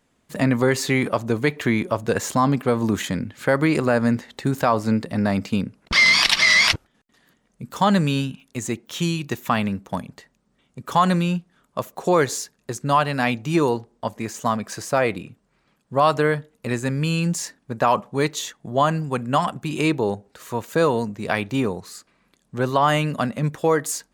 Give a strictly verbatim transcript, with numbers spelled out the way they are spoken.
anniversary of the victory of the Islamic Revolution, February eleventh, two thousand nineteen. Economy is a key defining point. Economy, of course, is not an ideal of the Islamic society. Rather, it is a means without which one would not be able to fulfill the ideals. Relying on imports